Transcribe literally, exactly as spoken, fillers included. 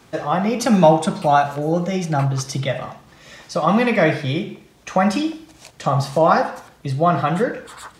I need to multiply all of these numbers together. So I'm going to go here, twenty times five is one hundred,